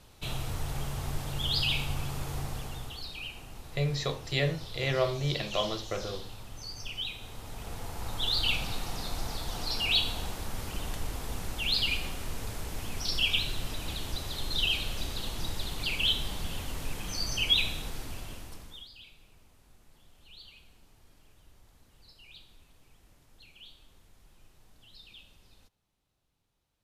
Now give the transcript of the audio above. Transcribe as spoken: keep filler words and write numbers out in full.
Heng Siok Tian, A. Ramlee and Thomas Bradell.